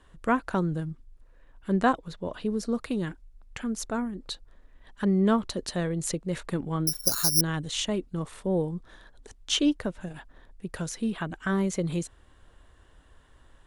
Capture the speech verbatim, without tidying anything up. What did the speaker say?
brack on them, and that was what he was looking at, transparent, and not at her insignificant ones that had neither shape nor form, at the cheek of her, because he had eyes in his